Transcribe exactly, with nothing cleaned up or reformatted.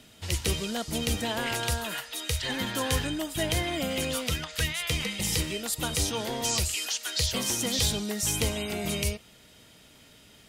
Todo la apunta, todo lo ve. Sigue los pasos, es eso, mister.